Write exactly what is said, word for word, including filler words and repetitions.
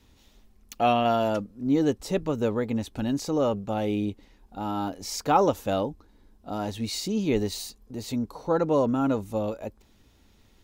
uh, near the tip of the Regenus Peninsula by uh, Scalafell. Uh, as we see here, this this incredible amount of uh,